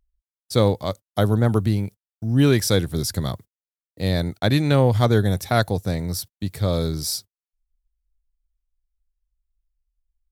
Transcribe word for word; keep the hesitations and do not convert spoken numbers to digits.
So uh, I remember being really excited for this to come out. And I didn't know how they were going to tackle things because